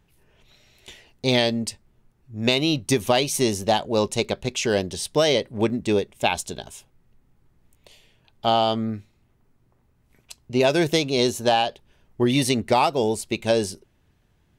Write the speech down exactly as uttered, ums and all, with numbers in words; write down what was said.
And many devices that will take a picture and display it wouldn't do it fast enough. Um, the other thing is that we're using goggles because